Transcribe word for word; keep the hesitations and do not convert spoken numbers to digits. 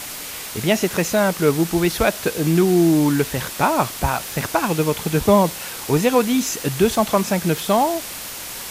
Eh bien, c'est très simple. Vous pouvez soit nous le faire part, pas faire part de votre demande au zéro dix deux cent trente-cinq neuf cents,